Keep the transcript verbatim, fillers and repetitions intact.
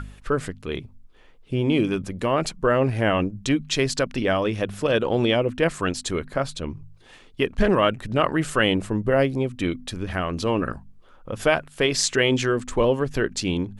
perfectly. He knew that the gaunt brown hound Duke chased up the alley had fled only out of deference to a custom. Yet Penrod could not refrain from bragging of Duke to the hound's owner. A fat-faced stranger of twelve or thirteen,